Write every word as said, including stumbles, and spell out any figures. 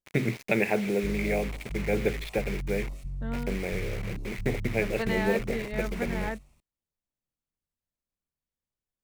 مستني حد لازم يجي يقعد يشوف الجهاز ده بيشتغل ازاي اه عشان ما ي- ما يبقاش ربنا منظرك يعدي وحش. ربنا يعدي